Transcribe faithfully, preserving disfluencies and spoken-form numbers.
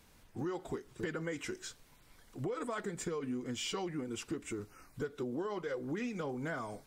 Real quick. Okay, the Matrix. What if I can tell you and show you in the scripture that the world that we know now